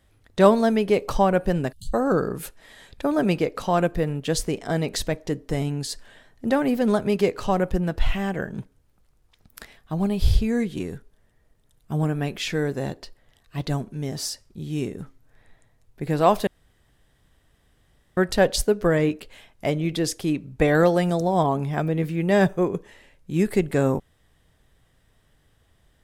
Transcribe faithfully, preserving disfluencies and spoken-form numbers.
Don't let me get caught up in the curve. Don't let me get caught up in just the unexpected things. And don't even let me get caught up in the pattern. I want to hear you. I want to make sure that I don't miss you. Because often you never touch the brake and you just keep barreling along. How many of you know you could go